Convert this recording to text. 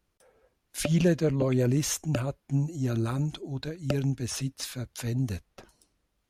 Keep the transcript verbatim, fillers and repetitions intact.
Viele der Loyalisten hatten ihr Land oder ihren Besitz verpfändet.